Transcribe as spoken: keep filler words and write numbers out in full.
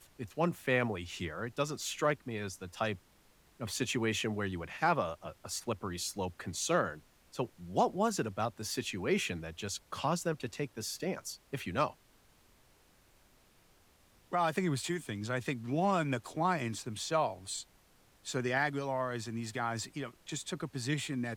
it's one family here. It doesn't strike me as the type of situation where you would have a, a, a slippery slope concern. So what was it about the situation that just caused them to take this stance, if you know? Well, I think it was two things. I think, one, the clients themselves, so the Aguilars and these guys, you know, just took a position that